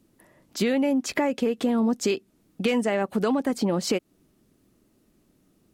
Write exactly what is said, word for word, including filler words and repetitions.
じゅうねん近い経験を持ち、現在は子どもたちに教え